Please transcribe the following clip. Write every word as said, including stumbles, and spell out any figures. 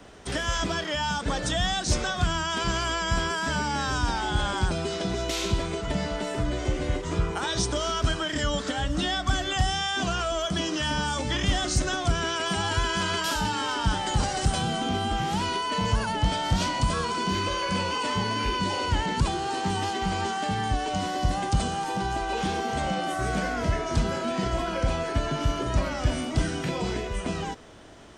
Говоря потешного, а чтобы брюхо не болело у меня, у грешного.